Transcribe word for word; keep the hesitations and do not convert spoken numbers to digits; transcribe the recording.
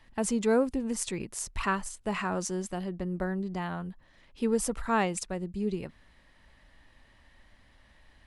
As he drove through the streets, past the houses that had been burned down, he was surprised by the beauty of